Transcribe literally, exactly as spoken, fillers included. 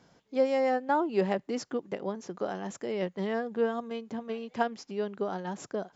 ya ya ya now you have this group that wants to go Alaska you have another group how many how many times do you want to go Alaska